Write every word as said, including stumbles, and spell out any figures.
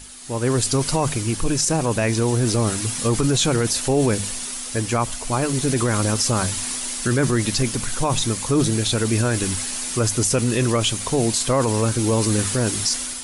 While they were still talking, he put his saddlebags over his arm, opened the shutter its full width, and dropped quietly to the ground outside, remembering to take the precaution of closing the shutter behind him, lest the sudden inrush of cold startle the Leffingwells and their friends.